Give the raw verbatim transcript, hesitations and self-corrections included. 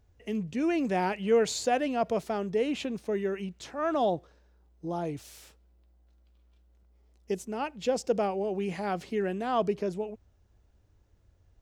in doing that, you're setting up a foundation for your eternal life. It's not just about what we have here and now, because what